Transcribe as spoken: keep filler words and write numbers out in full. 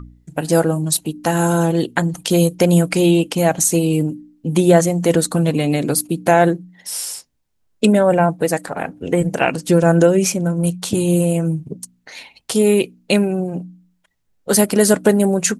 para llevarlo a un hospital, han que he tenido que quedarse días enteros con él en el hospital. Y mi abuela pues acaba de entrar llorando diciéndome que, que em, o sea, que le sorprendió mucho